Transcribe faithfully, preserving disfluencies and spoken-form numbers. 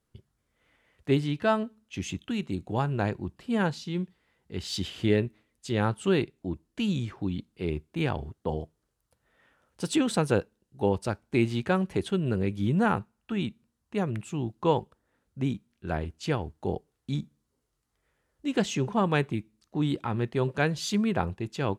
第二天就是对着原来有疼心会实现真做有智慧的调度。十章三十五节第二天提出两个囡仔对店主讲：你来照顾伊。你甲想看卖伫规暗的中间，什么人伫照